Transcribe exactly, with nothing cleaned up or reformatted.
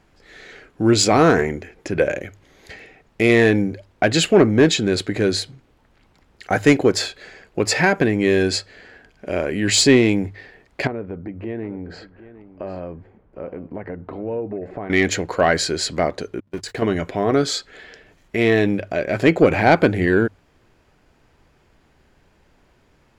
resigned today. And I just want to mention this because I think what's what's happening is uh, you're seeing kind of the beginnings of uh, like a global financial crisis about to, that's coming upon us. And I, I think what happened here